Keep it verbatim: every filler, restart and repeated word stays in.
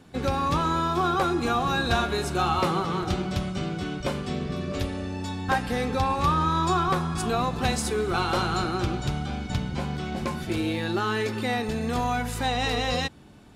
Gone, your love is gone. I can't go on, there's no place to run. Feel like an orphan.